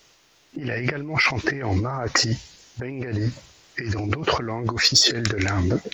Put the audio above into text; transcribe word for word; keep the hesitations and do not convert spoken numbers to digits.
Il a également chanté en marathi, bengali et dans d'autres langues officielles de l'Inde.